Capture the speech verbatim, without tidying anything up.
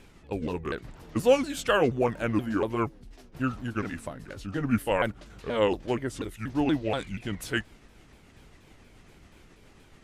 a little bit. As long as you start on one end of the other, you're, you're going to be fine, guys. You're going to be fine. Uh, like I said, if you really want, you can take